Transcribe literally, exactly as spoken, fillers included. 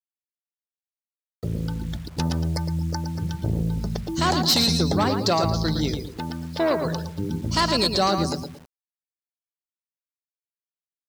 How to choose the right dog for you. Forward. Having a dog is a